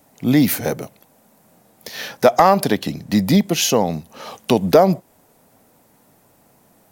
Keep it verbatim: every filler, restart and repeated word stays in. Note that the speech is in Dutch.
liefhebben. De aantrekking die die persoon tot dan